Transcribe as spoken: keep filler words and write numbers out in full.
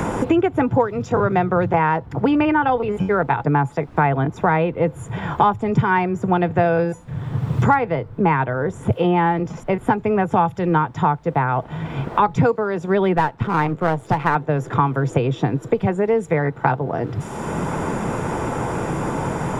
I think it's important to remember that we may not always hear about domestic violence, right? It's oftentimes one of those private matters, and it's something that's often not talked about. October is really that time for us to have those conversations because it is very prevalent.